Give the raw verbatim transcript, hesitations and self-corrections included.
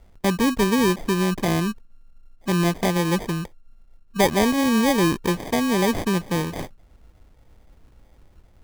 I do believe, he went on, and my father listened, that Bender and Lily is some relation of hers.